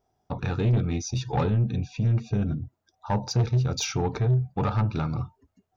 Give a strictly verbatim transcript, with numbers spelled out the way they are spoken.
gab er regelmäßig Rollen in vielen Filmen, hauptsächlich als Schurke oder Handlanger.